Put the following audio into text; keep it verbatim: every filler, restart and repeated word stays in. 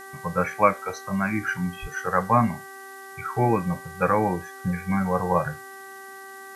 подошла к остановившемуся шарабану и холодно поздоровалась с княжной Варварой.